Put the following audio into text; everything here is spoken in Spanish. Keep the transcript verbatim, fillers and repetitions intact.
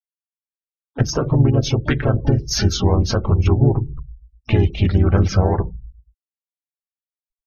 Esta combinación picante se suaviza con yogur, que equilibra el sabor.